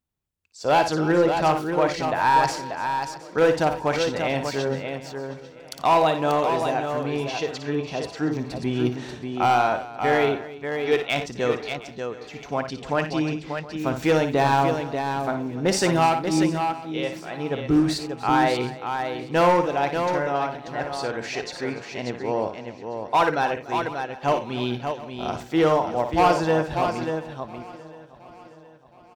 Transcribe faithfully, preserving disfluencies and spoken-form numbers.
So that's a really tough question to ask. Really tough question to answer. All I know All is that know for me, Schitt's Creek has proven to be a uh, very, very good antidote, antidote to twenty twenty. If I'm feeling down, if I'm missing hockey, if I need a boost, I know that I can turn on an episode of Schitt's Creek, and it will automatically help me uh, feel more positive, help me